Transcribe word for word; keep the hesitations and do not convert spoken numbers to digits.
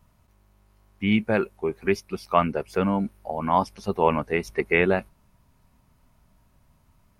Piibel kui kristlust kandev sõnum on aastasadu olnud eesti keele